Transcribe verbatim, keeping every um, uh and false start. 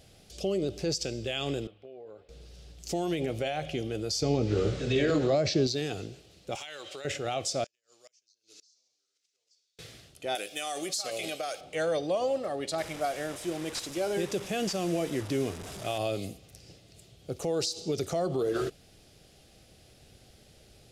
pulling the piston down in the bore, forming a vacuum in the cylinder, and the air rushes in. The higher pressure outside air rushes into the cylinder. Got it. Now, are we talking so, about air alone? Are we talking about air and fuel mixed together? It depends on what you're doing. Um, of course, with a carburetor,